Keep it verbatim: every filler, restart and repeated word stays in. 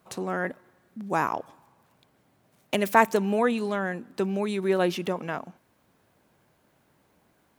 to learn, wow. And in fact, the more you learn, the more you realize you don't know.